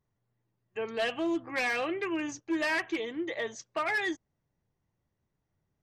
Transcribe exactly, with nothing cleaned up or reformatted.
The level ground was blackened as far as